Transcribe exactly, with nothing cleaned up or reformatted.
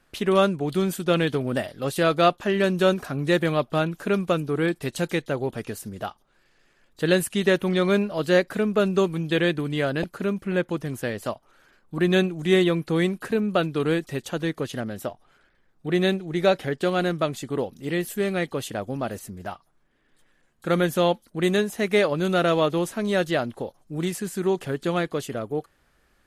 필요한 모든 수단을 동원해 러시아가 팔 년 전 강제 병합한 크림반도를 되찾겠다고 밝혔습니다. 젤렌스키 대통령은 어제 크림반도 문제를 논의하는 크림플레포트 행사에서 우리는 우리의 영토인 크림반도를 되찾을 것이라면서 우리는 우리가 결정하는 방식으로 이를 수행할 것이라고 말했습니다. 그러면서 우리는 세계 어느 나라와도 상의하지 않고 우리 스스로 결정할 것이라고